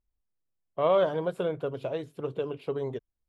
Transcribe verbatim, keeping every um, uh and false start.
اه يعني مثلا انت مش عايز تروح تعمل شوبينج